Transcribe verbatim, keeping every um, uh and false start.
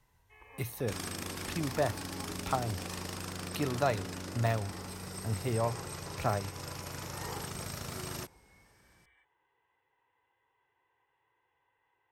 Uthr, rhywbeth, paen, gilddail, mewn, angheuol, rhai.